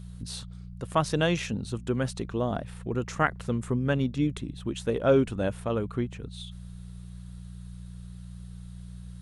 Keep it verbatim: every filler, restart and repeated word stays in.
The fascinations of domestic life would attract them from many duties which they owe to their fellow creatures.